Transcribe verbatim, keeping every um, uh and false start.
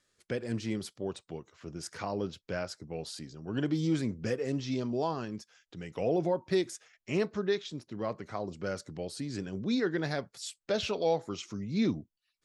BetMGM Sportsbook for this college basketball season. We're going to be using BetMGM lines to make all of our picks and predictions throughout the college basketball season. And we are going to have special offers for you,